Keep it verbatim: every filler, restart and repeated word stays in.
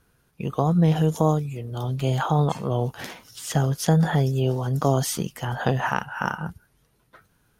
如果未去過元朗嘅康樂路，就真係要搵個時間去行下